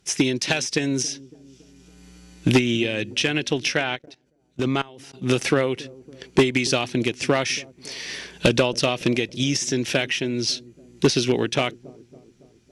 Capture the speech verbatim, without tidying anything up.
It's the intestines, the uh, genital tract, the mouth, the throat. Babies often get thrush. Adults often get yeast infections. This is what we're talking about.